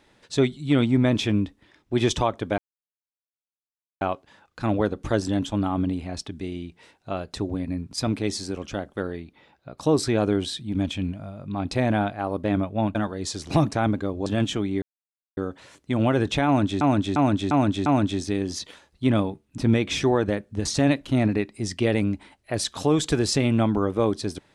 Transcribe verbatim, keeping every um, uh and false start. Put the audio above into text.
So, you know, you mentioned, we just talked about, about kind of where the presidential nominee has to be uh, to win. In some cases, it'll track very uh, closely. Others, you mentioned uh, Montana, Alabama, it won't. Senate races a long time ago, presidential year. You know, one of the challenges, challenges, challenges, challenges, challenges is, you know, to make sure that the Senate candidate is getting as close to the same number of votes as the